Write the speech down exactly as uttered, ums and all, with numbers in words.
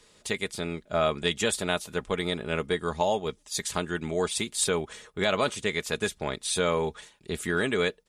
tickets, and uh, they just announced that they're putting it in a bigger hall with six hundred more seats. So we got a bunch of tickets at this point. So if you're into it,